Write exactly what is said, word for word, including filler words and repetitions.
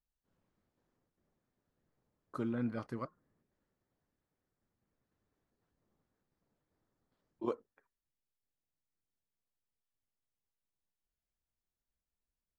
Colonne vertébrale. Ouais.